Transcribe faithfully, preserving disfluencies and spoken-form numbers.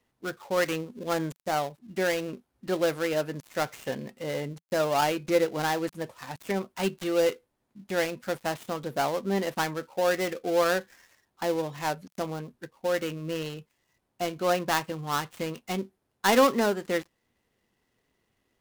recording oneself during delivery of instruction. And so I did it when I was in the classroom. I do it during professional development if I'm recorded, or I will have someone recording me and going back and watching. And I don't know that there's